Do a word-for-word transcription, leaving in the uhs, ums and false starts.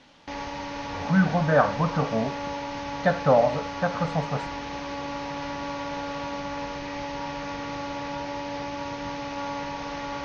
Rue Robert Bottereau, quatorze, quatre cent soixante.